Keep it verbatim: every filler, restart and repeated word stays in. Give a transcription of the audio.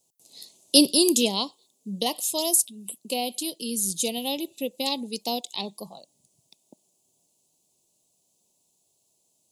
In India, Black Forest Gâteau is generally prepared without alcohol.